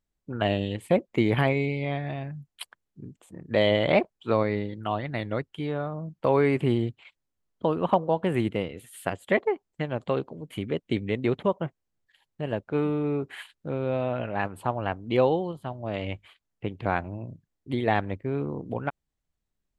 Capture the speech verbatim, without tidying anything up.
Này sếp thì hay à, đè ép rồi nói này nói kia. Tôi thì tôi cũng không có cái gì để xả stress ấy, nên là tôi cũng chỉ biết tìm đến điếu thuốc thôi. Nên là cứ ờ, làm xong làm điếu xong rồi thỉnh thoảng đi làm thì cứ bốn